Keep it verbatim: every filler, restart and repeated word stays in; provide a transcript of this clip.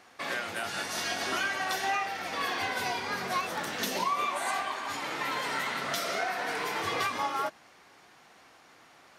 Down, down, down.